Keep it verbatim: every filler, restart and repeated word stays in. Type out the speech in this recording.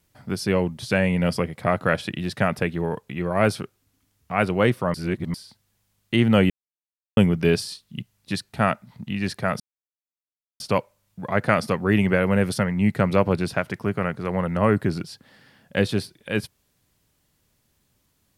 That's the old saying, you know, it's like a car crash that you just can't take your your eyes eyes away from. Even though you're dealing with this, you just can't you just can't stop. I can't stop reading about it. Whenever something new comes up, I just have to click on it because I want to know, because it's it's just it's